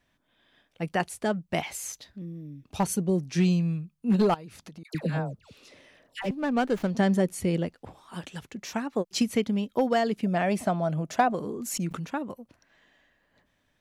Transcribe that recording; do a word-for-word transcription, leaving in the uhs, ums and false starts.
Like, that's the best mm. possible dream life that you can have. I, my mother, sometimes I'd say, like, oh, I'd love to travel. She'd say to me, oh, well, if you marry someone who travels, you can travel.